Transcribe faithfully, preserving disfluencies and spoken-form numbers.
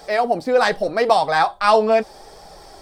เอลผมชื่ออะไรผมไม่บอกแล้วเอาเงิน